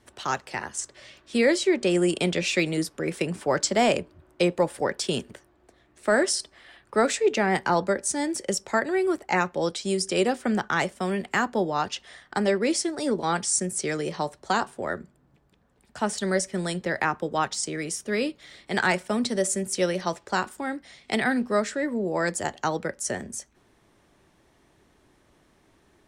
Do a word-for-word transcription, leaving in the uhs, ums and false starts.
podcast. Here's your daily industry news briefing for today, April fourteenth. First, grocery giant Albertsons is partnering with Apple to use data from the iPhone and Apple Watch on their recently launched Sincerely Health platform. Customers can link their Apple Watch Series three and iPhone to the Sincerely Health platform and earn grocery rewards at Albertsons.